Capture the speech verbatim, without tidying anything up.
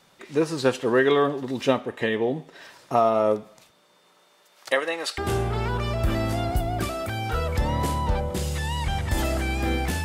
This is just a regular little jumper cable. Uh, everything is...